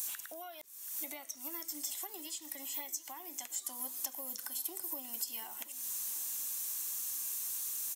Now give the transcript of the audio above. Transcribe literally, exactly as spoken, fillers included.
Ой, ребята, мне на этом телефоне вечно кончается память, так что вот такой вот костюм какой-нибудь я хочу.